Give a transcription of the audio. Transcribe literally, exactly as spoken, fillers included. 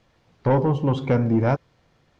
Todos los candidatos